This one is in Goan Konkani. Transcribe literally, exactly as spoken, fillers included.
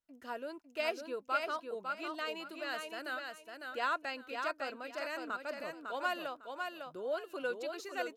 घालून कॅश घेवपाक हांव ओग्गी लायनींत उबें आसतना त्या बँकेच्या कर्मचाऱ्यान म्हाका धक्को मारलो. दोन फुलोवचीं कशीं जालीं तीं.